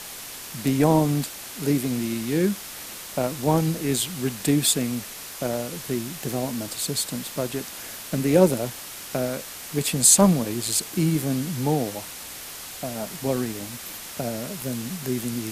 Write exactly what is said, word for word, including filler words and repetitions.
beyond leaving the E U. Uh, one is reducing uh, the development assistance budget, and the other, uh, which in some ways is even more uh, worrying uh, than leaving the E U.